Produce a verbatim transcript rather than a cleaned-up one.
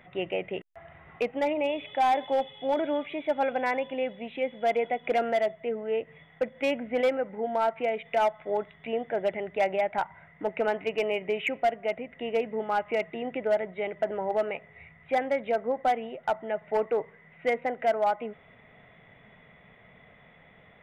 किए गए थे। इतना ही नहीं, इस कार को पूर्ण रूप से सफल बनाने के लिए विशेष वरीयता क्रम में रखते हुए प्रत्येक जिले में भूमाफिया स्टाफ फोर्स टीम का गठन किया गया था। मुख्यमंत्री के निर्देशों पर गठित की गई भूमाफिया टीम के द्वारा जनपद महोबा में चंद जगहों पर ही अपना फोटो सेशन करवाती